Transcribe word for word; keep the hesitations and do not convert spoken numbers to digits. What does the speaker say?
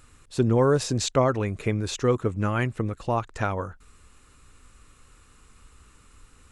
Sonorous and startling came the stroke of nine from the clock tower.